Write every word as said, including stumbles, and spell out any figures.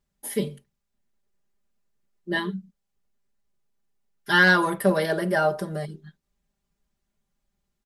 Sim, né? Ah, Workaway é legal também.